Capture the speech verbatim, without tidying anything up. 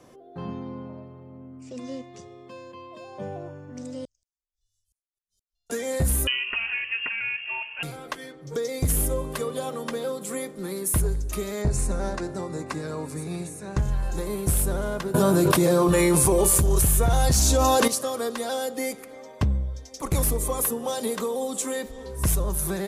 Felipe, me bem, só que olhar no meu drip, nem sequer sabe de onde é que eu vim, nem sabe de onde é que eu nem vou forçar. Chora, estão na minha dick, porque eu só faço money go trip, só vem.